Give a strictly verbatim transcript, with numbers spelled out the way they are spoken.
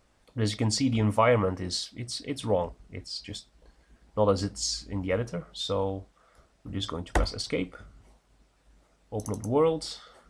But as you can see, the environment is it's it's wrong. It's just not as it's in the editor. So we're just going to press escape, open up the world,